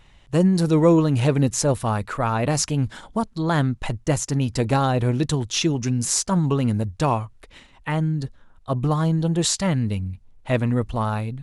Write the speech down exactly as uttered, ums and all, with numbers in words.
Then to the rolling heaven itself I cried, asking what lamp had destiny to guide her little children stumbling in the dark, and, a blind understanding, heaven replied,